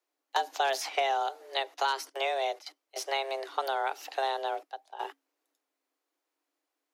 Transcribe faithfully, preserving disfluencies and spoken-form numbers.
Butler's Hill, near Place Newitt, is named in honour of Eleanor Butler.